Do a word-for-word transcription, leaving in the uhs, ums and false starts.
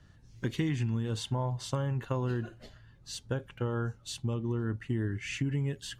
Occasionally, a small, cyan-colored Spectre smuggler appears, shooting at